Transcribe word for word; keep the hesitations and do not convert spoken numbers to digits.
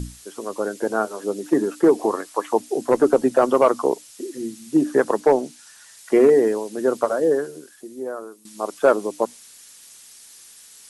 es unha cuarentena nos domicilios. Que ocorre? Pois o, o propio capitán do barco dice, propón, que o mellor para él sería marchar do porto